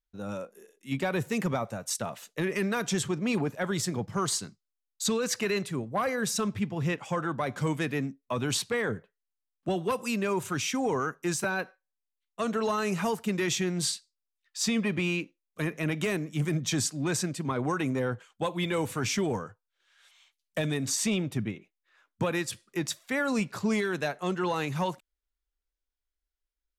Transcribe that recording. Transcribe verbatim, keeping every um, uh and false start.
The, you got to think about that stuff. And, and not just with me, with every single person. So let's get into it. Why are some people hit harder by COVID and others spared? Well, what we know for sure is that underlying health conditions seem to be, and, and again, even just listen to my wording there, what we know for sure, and then seem to be. But it's it's fairly clear that underlying health